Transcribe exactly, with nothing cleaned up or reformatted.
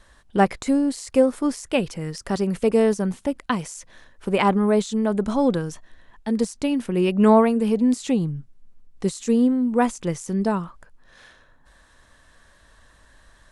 like two skilful skaters cutting figures on thick ice for the admiration of the beholders, and disdainfully ignoring the hidden stream, the stream restless and dark.